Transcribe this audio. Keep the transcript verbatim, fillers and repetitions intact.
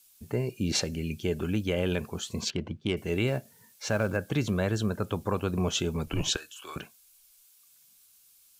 η εισαγγελική εντολή για έλεγχο στην σχετική εταιρεία σαράντα τρεις μέρες μετά το πρώτο δημοσίευμα του Inside Story.